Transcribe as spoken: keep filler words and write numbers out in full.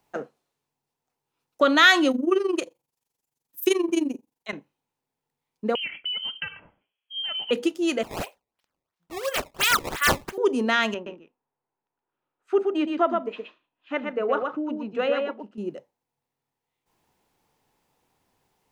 ko naange wulnge findindi en nde e kikiiɗe duule haa tuuɗi naange nge fuɗɗi toɓde hedde waktuuji joya ko kikiiɗe